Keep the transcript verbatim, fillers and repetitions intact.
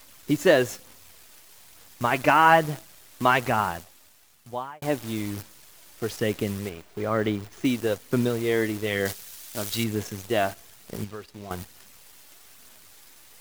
He says, "My God, my God, why have you forsaken me?" We already see the familiarity there of Jesus' death in verse one.